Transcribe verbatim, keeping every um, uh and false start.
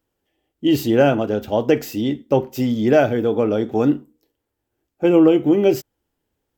於是咧，我就坐的士獨自兒咧去到個旅館。去到旅館嘅